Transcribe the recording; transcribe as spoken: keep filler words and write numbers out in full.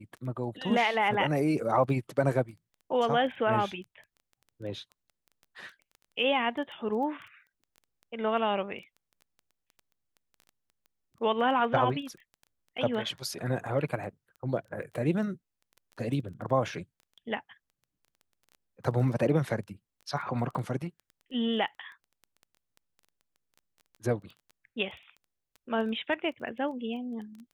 ما لا جاوبتوش لا يبقى لا، انا ايه، عبيط، يبقى انا غبي. والله صح السؤال ماشي. عبيط. ماشي. ايه عدد حروف اللغة العربية؟ والله العظيم ده عبيط. عبيط. طب ايوه. ماشي، بصي انا هقول لك على حاجه. هم تقريبا تقريبا اربعة وعشرين. لا. طب هم تقريبا فردي، صح؟ هم رقم فردي. لا. زوجي. يس. ما مش فاكرة تبقى زوجي يعني.